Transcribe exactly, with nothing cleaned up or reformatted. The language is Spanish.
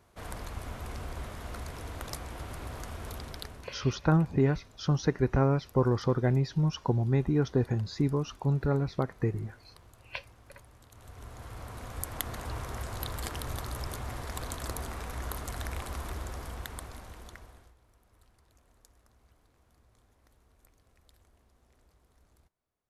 Sustancias son secretadas por los organismos como medios defensivos contra las bacterias.